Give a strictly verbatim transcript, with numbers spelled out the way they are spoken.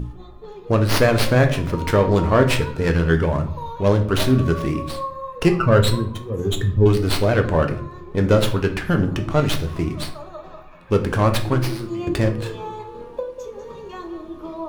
wanted satisfaction for the trouble and hardship they had undergone while in pursuit of the thieves. Kit Carson and two others composed this latter party, and thus were determined to punish the thieves, let the consequences of the attempt